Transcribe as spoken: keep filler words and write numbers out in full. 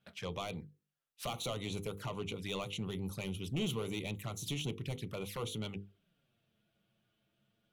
not Joe Biden. Fox argues that their coverage of the election rigging claims was newsworthy and constitutionally protected by the First Amendment.